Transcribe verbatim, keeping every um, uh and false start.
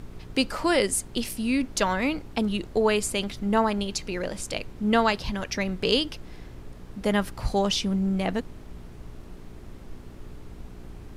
Because if you don't, and you always think, no, I need to be realistic, no, I cannot dream big, then of course you'll never